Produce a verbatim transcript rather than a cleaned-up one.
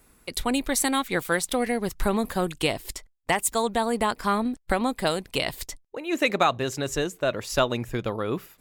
Get twenty percent off your first order with promo code GIFT. That's goldbelly dot com, promo code GIFT. When you think about businesses that are selling through the roof,